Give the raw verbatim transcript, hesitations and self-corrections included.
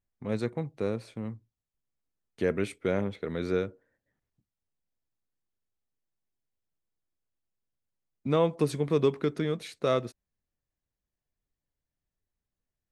Mas acontece, né? Quebra as pernas, cara, mas é. Não, tô sem computador porque eu tô em outro estado.